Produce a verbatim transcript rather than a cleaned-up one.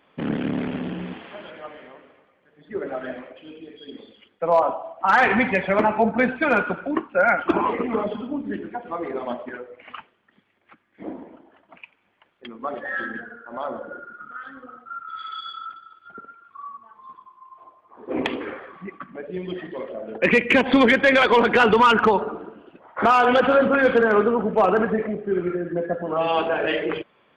Però, ah, eh, mica c'era una compressione a questo punto, eh. A questo punto dice, cazzo va bene la macchina. È normale che sta male. Metti un docito con la calda. E che cazzo vuoi che tenga con il caldo, Marco? No, lo metto dentro io, te ne ero, non ti preoccupare, metti il cuffio e metti a fuoco. No, dai,